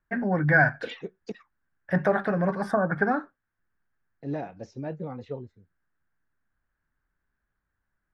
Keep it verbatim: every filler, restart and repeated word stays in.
ورجعت. انت رحت الامارات اصلا قبل كده؟ لا، بس مقدم على شغل فيه.